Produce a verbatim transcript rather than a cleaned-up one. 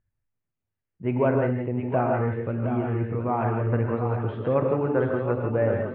Riguarda intentare, fallire, riprovare, guardare cosa ha dato storto, guardare cosa ha dato bello.